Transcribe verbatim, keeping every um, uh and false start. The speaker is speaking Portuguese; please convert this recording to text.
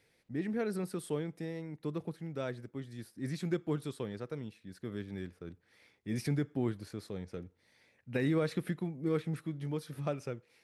Mesmo realizando seu sonho, tem toda a continuidade depois disso. Existe um depois do seu sonho, exatamente isso que eu vejo nele, sabe? Existe um depois do seu sonho, sabe? Daí eu acho que eu fico, eu acho que eu fico desmotivado, sabe?